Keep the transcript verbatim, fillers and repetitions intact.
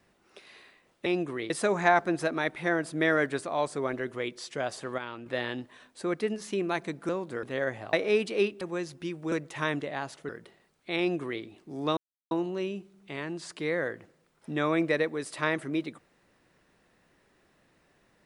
Angry. It so happens that my parents' marriage was also under great stress around then, so it didn't seem like a good their help. By age eight, it was bewildered time to ask for it. Angry, lonely, and scared, knowing that it was time for me to go.